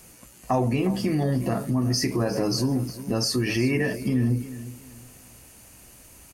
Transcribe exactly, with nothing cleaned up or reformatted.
Alguém que monta uma bicicleta azul dá sujeira em mim.